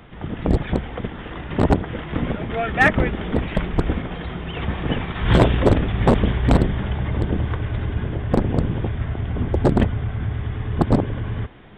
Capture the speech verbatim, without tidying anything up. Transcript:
I'm going backwards.